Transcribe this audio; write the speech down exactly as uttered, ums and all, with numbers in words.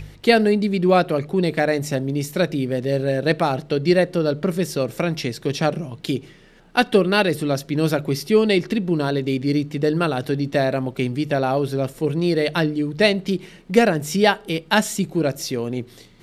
che hanno individuato alcune carenze amministrative del reparto diretto dal professor Francesco Ciarrocchi. A tornare sulla spinosa questione il Tribunale dei diritti del malato di Teramo, che invita l'A U S L a fornire agli utenti garanzia e assicurazioni.